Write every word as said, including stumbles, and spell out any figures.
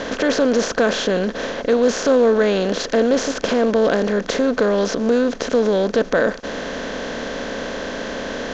After some discussion, it was so arranged, and Missus Campbell and her two girls moved to the Little Dipper.